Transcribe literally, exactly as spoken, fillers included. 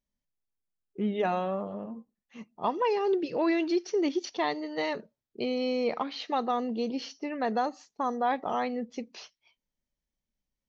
Ya, ama yani bir oyuncu için de hiç kendini e, aşmadan, geliştirmeden standart aynı tip